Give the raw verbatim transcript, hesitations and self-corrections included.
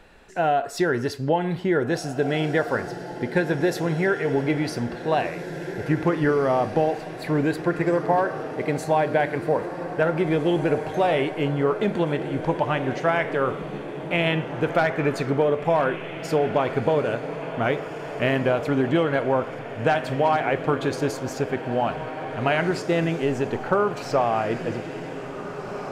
uh, series, this one here, this is the main difference. Because of this one here, it will give you some play. If you put your uh, bolt through this particular part, it can slide back and forth. That'll give you a little bit of play in your implement that you put behind your tractor, and the fact that it's a Kubota part sold by Kubota, right? And uh, through their dealer network, that's why I purchased this specific one. And my understanding is that the curved side, as